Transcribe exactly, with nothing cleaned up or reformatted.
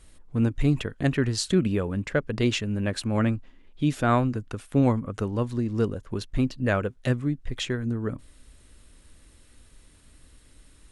When the painter entered his studio in trepidation the next morning, he found that the form of the lovely Lilith was painted out of every picture in the room.